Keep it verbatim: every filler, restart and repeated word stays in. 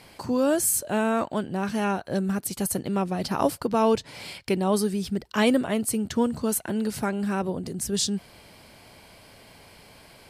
Kurs äh, und nachher ähm, hat sich das dann immer weiter aufgebaut, genauso wie ich mit einem einzigen Turnkurs angefangen habe und inzwischen